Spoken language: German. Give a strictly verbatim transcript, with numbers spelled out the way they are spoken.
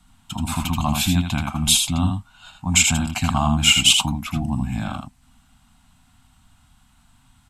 und fotografiert der Künstler und stellt keramische Skulpturen her.